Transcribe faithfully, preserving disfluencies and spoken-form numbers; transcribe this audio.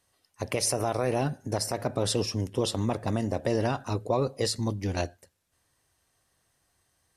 Aquesta darrera destaca pel seu sumptuós emmarcament de pedra el qual és motllurat.